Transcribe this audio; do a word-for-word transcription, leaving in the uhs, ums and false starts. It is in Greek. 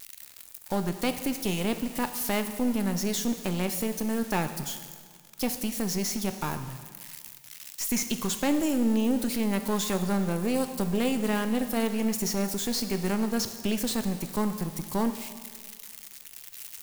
Ο detective και η ρέπλικα φεύγουν για να ζήσουν ελεύθεροι τον ερωτά τους. Και αυτή θα ζήσει για πάντα. Στις είκοσι πέντε Ιουνίου του χίλια εννιακόσια ογδόντα δύο, το Blade Runner θα έβγαινε στις αίθουσες συγκεντρώνοντας πλήθος αρνητικών κριτικών